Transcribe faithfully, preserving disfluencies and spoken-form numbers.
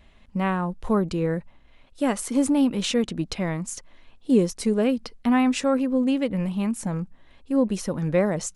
Now, poor dear, yes, his name is sure to be Terence. He is too late, and I am sure he will leave it in the hansom. He will be so embarrassed